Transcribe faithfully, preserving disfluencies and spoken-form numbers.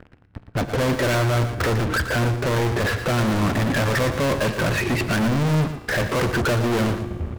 La plej grava produktantoj de stano en Eŭropo estas Hispanujo kaj Portugalio.